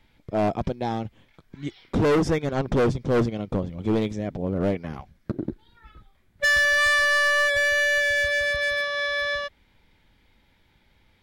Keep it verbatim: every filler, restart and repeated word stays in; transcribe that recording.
uh, up and down, closing and unclosing, closing and unclosing. I'll give you an example of it right now.